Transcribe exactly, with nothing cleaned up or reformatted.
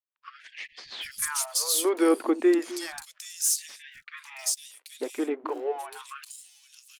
Super. Nous, nous, de l'autre côté ici, il n'y a que les gros.